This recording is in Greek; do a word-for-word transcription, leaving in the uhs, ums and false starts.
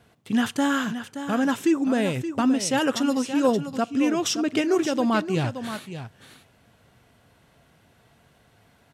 Τι είναι αυτά, είναι αυτά. Πάμε να φύγουμε, Πάμε, να φύγουμε. Πάμε σε άλλο ξενοδοχείο, Πάμε σε άλλο ξενοδοχείο. Θα πληρώσουμε, θα πληρώσουμε καινούργια δωμάτια. δωμάτια.